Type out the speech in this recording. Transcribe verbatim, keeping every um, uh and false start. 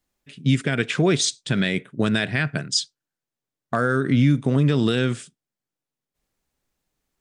you've got a choice to make when that happens. Are you going to live